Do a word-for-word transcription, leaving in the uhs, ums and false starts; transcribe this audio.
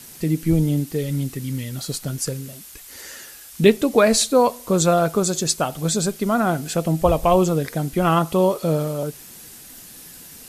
niente di più, niente, niente di meno sostanzialmente. Detto questo, cosa, cosa c'è stato? Questa settimana è stata un po' la pausa del campionato, eh,